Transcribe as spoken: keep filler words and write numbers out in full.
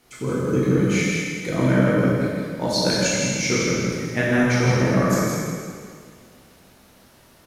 were licorice, gum arabic, maltodextrin, sugar, and natural Antarctic.